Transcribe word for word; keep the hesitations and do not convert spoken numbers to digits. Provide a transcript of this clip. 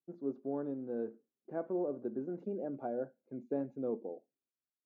was born in the capital of the Byzantine Empire, Constantinople.